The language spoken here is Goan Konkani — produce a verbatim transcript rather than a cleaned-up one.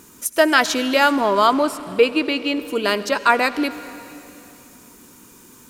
स्त नाशिल्ल्या म्होंवामूस बेगीबेगीन फुलांच्या आड्याक लिप